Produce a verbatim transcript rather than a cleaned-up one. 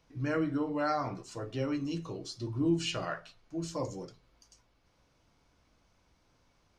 Merry Go Round for Gary Nichols, do Groove Shark, por favor.